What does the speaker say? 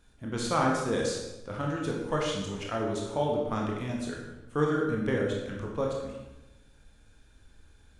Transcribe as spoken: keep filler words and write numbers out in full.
And besides this, the hundreds of questions which I was called upon to answer further embarrassed and perplexed me.